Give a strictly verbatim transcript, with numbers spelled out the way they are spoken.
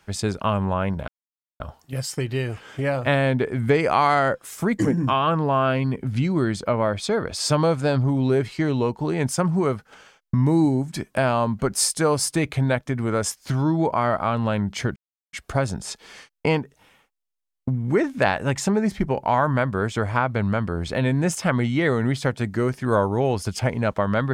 services online now. Yes, they do. Yeah. And they are frequent online viewers of our service. Some of them who live here locally and some who have moved, um, but still stay connected with us through our online church presence. And with that, like some of these people are members or have been members. And in this time of year, when we start to go through our roles to tighten up our membership,